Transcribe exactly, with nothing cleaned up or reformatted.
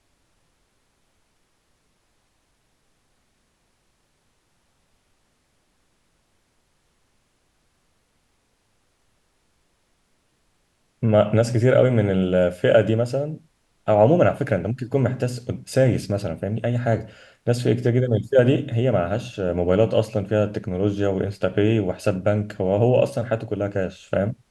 ما ناس كتير قوي من الفئة دي مثلا، او عموما على فكرة انت ممكن تكون محتاس سايس مثلا، فاهمني، اي حاجة. ناس فئة كتير جدا من الفئة دي هي معهاش موبايلات اصلا فيها تكنولوجيا وانستا باي وحساب بنك، هو هو اصلا حياته كلها كاش، فاهم.